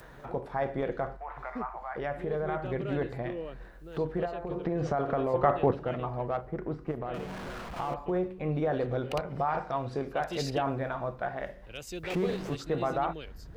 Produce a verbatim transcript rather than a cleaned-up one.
आपको five year का course करना होगा, या फिर अगर आप ग्रेजुएट हैं तो फिर आपको तीन साल का लॉ का कोर्स करना होगा। फिर उसके बाद आपको एक इंडिया लेवल पर बार काउंसिल का एग्जाम देना होता है। फिर उसके बाद आप